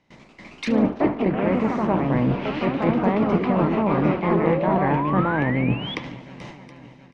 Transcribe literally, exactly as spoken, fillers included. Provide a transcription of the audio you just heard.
To inflict the greatest suffering, they plan to kill Helen and their daughter Hermione.